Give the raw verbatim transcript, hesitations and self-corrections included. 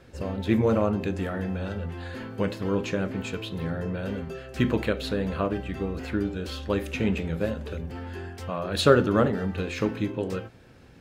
So I even went on and did the Ironman and went to the World Championships in the Ironman, and people kept saying, how did you go through this life-changing event? And uh, I started the Running Room to show people that